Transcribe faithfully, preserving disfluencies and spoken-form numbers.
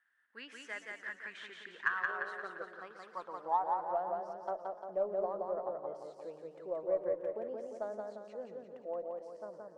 We said the country should be ours from the place where the water runs up, no longer on this stream, to a river twenty suns' journey toward the summer.